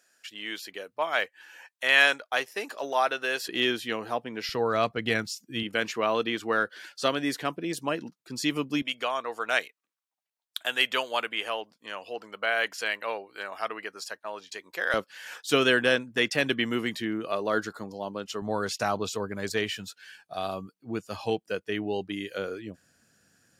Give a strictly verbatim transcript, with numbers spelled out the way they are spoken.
use to get by. And I think a lot of this is, you know, helping to shore up against the eventualities where some of these companies might conceivably be gone overnight. And they don't want to be held, you know, holding the bag saying, oh, you know, how do we get this technology taken care of? So they're then they tend to be moving to uh, larger conglomerates or more established organizations um, with the hope that they will be, uh, you know,